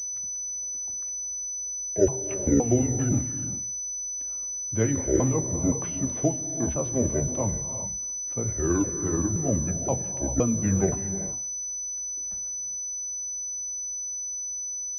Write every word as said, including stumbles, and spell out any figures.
Ålund, de har nok vokset fort ur seg småbåten, for her er det mange aftenvendinger.